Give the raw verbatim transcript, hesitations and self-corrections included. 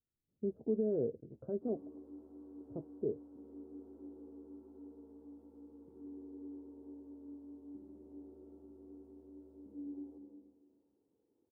で、そこで会社を買って、